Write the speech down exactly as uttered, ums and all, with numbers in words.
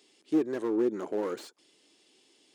He had never ridden a horse.